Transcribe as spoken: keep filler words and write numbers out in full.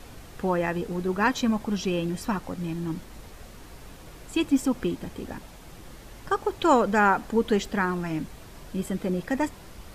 pojavi u drugačijem okruženju, svakodnevnom. Sjetim se upitati ga. Kako to da putuješ tramvajem? Nisam te nikada